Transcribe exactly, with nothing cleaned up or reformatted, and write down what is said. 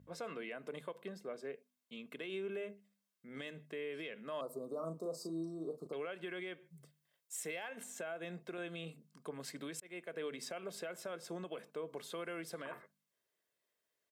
pasando. Y Anthony Hopkins lo hace increíblemente bien. No, definitivamente así espectacular. Yo creo que se alza dentro de mi, como si tuviese que categorizarlo, se alza al segundo puesto por sobre Riz Ahmed.